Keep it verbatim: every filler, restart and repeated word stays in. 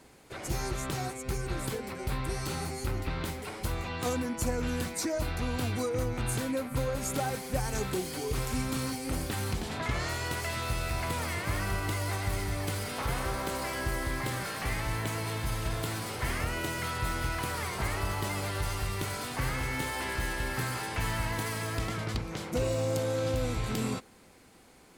Unintelligible words in a voice like that of a Wookiee.